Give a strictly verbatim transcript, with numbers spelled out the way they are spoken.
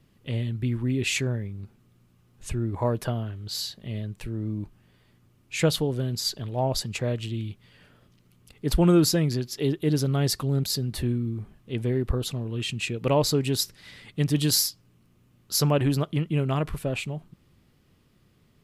and be reassuring through hard times and through stressful events and loss and tragedy. It's one of those things. It's it, it is a nice glimpse into a very personal relationship, but also just into just somebody who's not, you know, not a professional,